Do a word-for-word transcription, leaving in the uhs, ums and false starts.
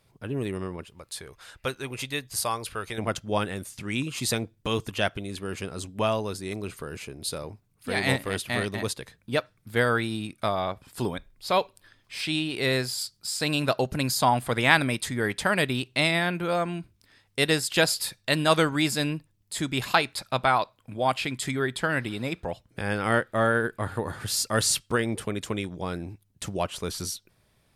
I didn't really remember much about two. But when she did the songs for Kingdom Hearts one and three, she sang both the Japanese version as well as the English version. So very yeah, well versed, very and, linguistic. And, yep, very uh, fluent. So she is singing the opening song for the anime To Your Eternity, and um, it is just another reason to be hyped about watching To Your Eternity in April. And our our our, our, our spring twenty twenty-one to watch list is